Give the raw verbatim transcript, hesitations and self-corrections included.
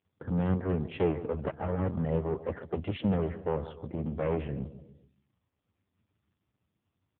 Commander-in-Chief of the Allied Naval Expeditionary Force for the invasion.